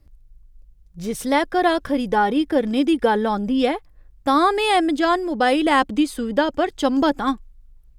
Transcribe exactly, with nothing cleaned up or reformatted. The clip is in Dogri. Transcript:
जिसलै घरा खरीदारी करने दी गल्ल औंदी ऐ तां में ऐमजान मोबाइल ऐप दी सुविधा पर चंभत आं।